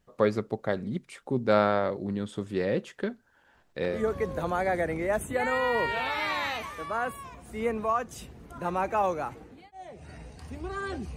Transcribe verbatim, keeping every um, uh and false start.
pós-apocalíptico da União Soviética. É... que धमाका करेंगे yes या नो तो बस सी एन वॉच धमाका होगा सिमरन